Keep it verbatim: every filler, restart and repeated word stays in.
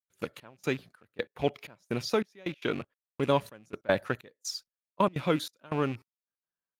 for County Cricket Podcast in association with our friends at Bear Crickets. I'm your host, Aaron.